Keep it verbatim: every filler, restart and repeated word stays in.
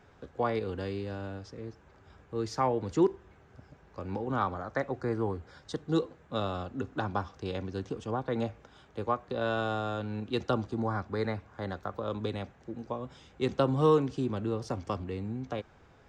Quay ở đây sẽ hơi sau một chút. Còn mẫu nào mà đã test ok rồi, chất lượng uh, được đảm bảo thì em mới giới thiệu cho bác anh em, để bác uh, yên tâm khi mua hàng bên em, hay là các uh, bên em cũng có yên tâm hơn khi mà đưa sản phẩm đến tay.